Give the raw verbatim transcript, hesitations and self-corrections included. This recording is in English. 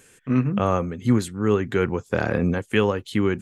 Mm-hmm. Um, and he was really good with that. And I feel like he would